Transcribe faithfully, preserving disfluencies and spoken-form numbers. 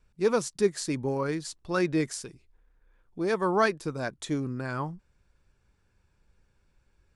Give us Dixie, boys. Play Dixie. We have a right to that tune now.